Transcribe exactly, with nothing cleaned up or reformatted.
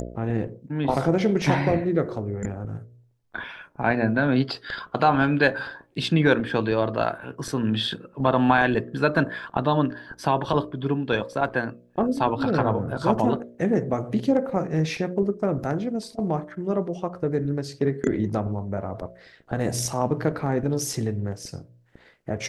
Hani Mis. arkadaşın bıçaklandığıyla kalıyor yani. Aynen değil mi? Hiç adam hem de işini görmüş oluyor orada, ısınmış, barınmayı halletmiş. Zaten adamın sabıkalık bir durumu da yok. Zaten Aynen sabıka öyle. karaba- kabalık. Zaten evet bak bir kere ka- e, şey yapıldıktan bence mesela mahkumlara bu hak da verilmesi gerekiyor idamla beraber. Hani sabıka kaydının silinmesi. Ya